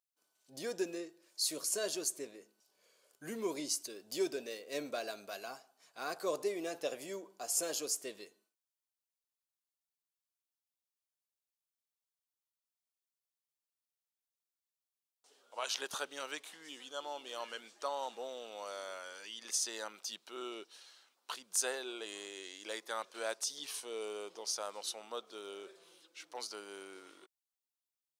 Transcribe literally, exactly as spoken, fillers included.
Dieudonné sur Saint-Josse T V. L'humoriste Dieudonné Mbala Mbala a accordé une interview à Saint-Josse T V. Bah, je l'ai très bien vécu, évidemment, mais en même temps, bon, euh, il s'est un petit peu pris de zèle et il a été un peu hâtif euh, dans, sa, dans son mode, euh, je pense, de...